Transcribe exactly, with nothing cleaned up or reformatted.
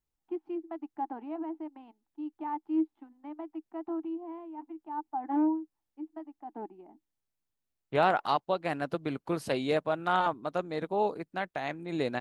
किस चीज में दिक्कत हो रही है वैसे मेन, कि क्या चीज चुनने में दिक्कत हो रही है या फिर क्या पढूं इसमें दिक्कत हो रही है? यार आपका कहना तो बिल्कुल सही है, पर ना मतलब मेरे को इतना टाइम नहीं लेना